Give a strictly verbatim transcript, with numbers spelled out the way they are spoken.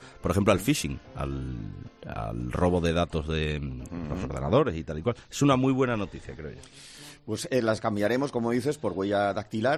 por ejemplo, al phishing, al, al robo de datos de uh-huh. los ordenadores y tal y cual. Es una muy buena noticia, creo yo. Pues eh, las cambiaremos, como dices, por huella dactilar.